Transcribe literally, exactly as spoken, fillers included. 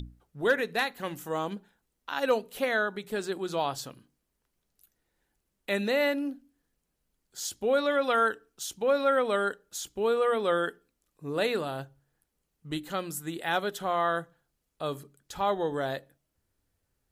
Where did that come from? I don't care because it was awesome. And then, spoiler alert, spoiler alert, spoiler alert, Layla becomes the avatar of Taweret